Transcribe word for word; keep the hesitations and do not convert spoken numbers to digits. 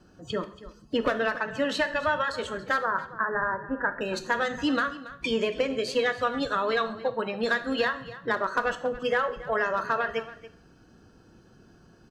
Y cuando la canción se acababa, se soltaba a la chica que estaba encima y depende si era tu amiga o era un poco enemiga tuya, la bajabas con cuidado o la bajabas de...